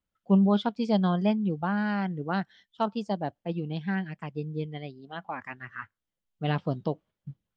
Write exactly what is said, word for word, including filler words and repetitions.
คุณโบ๊ทชอบที่จะนอนเล่นอยู่บ้านหรือว่าชอบที่จะแบบไปอยู่ในห้างอากาศเย็นๆอะไรอย่างนี้มากกว่ากันนะคะเวลาฝนตก